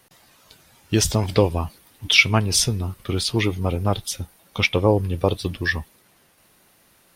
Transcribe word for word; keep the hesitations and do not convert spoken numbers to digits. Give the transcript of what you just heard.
"Jestem wdowa; utrzymanie syna, który służy w marynarce, kosztowało mnie bardzo dużo."